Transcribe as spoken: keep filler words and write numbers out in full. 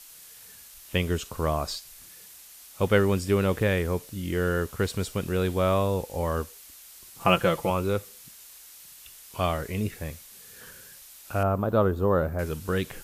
Fingers crossed. Hope everyone's doing okay. Hope your Christmas went really well, or Hanukkah or Kwanzaa, or anything. Uh, my daughter Zora has a break